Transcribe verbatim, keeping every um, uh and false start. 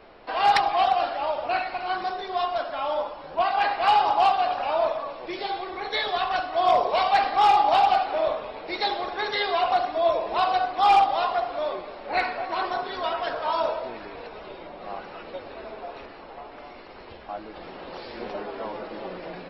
वापस जाओ, भ्रष्ट प्रधानमंत्री वापस जाओ, वापस जाओ, वापस जाओ, डीजल मूल्य वृद्धि वापस लो, वापस लो, वापस लो, डीजल मूल्य वृद्धि वापस लो, वापस लो, वापस लो, भ्रष्ट प्रधानमंत्री वापस जाओ।